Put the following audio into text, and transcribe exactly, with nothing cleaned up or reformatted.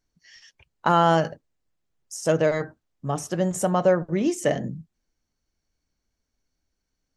Uh, so there must have been some other reason.